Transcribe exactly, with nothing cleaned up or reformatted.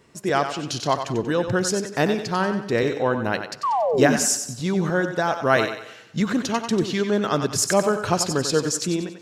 The option to talk to a real person anytime, day or night. Yes, you heard that right. You can talk to a human on the Discover customer service team